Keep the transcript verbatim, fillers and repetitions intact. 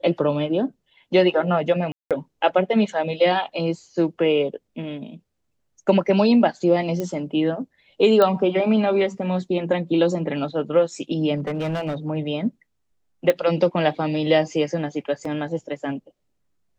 el promedio, yo digo, no, yo me muero. Aparte mi familia es súper, mmm, como que muy invasiva en ese sentido. Y digo, aunque yo y mi novio estemos bien tranquilos entre nosotros y entendiéndonos muy bien, de pronto con la familia sí es una situación más estresante.